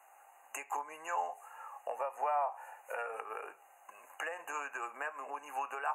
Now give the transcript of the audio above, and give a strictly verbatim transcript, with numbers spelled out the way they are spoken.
des communions, on va voir euh, plein de, de, même au niveau de l'art,